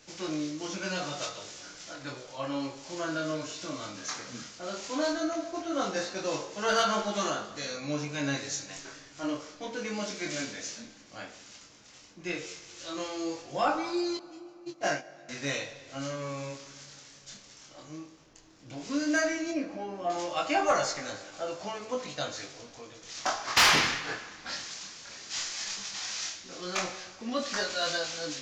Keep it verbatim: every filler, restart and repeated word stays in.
本当に申し訳なかったと。でもあのこの間の人なんですけど、あのこの間のことなんですけど、この間のことなんて申し訳ないですね。あの本当に申し訳ないです。はい。で、あのお詫びみたいで、あのあの僕なりにこうあの秋葉原好きなんです。あのこれ持ってきたんですよ。これこれで。持ってきた。